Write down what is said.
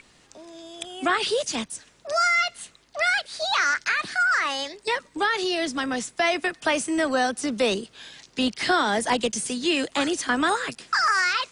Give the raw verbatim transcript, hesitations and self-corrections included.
Right here, Chats. What? Right here? At home? Yep, right here is my most favourite place in the world to be. Because I get to see you anytime I like. Aw,